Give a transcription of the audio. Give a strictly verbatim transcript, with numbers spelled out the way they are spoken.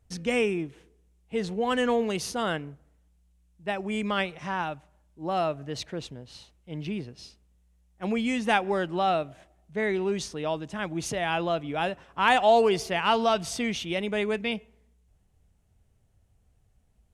gave His one and only Son that we might have love this Christmas in Jesus. And we use that word love very loosely all the time. We say, I love you. I, I always say, I love sushi. Anybody with me?